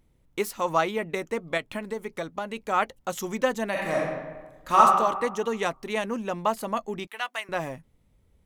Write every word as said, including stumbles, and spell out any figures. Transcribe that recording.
ਇਸ ਹਵਾਈ ਅੱਡੇ 'ਤੇ ਬੈਠਣ ਦੇ ਵਿਕਲਪਾਂ ਦੀ ਘਾਟ ਅਸੁਵਿਧਾਜਨਕ ਹੈ, ਖ਼ਾਸ ਤੌਰ 'ਤੇ ਜਦੋਂ ਯਾਤਰੀਆਂ ਨੂੰ ਲੰਬਾ ਸਮਾਂ ਉਡੀਕਣਾ ਪੈਂਦਾ ਹੈ।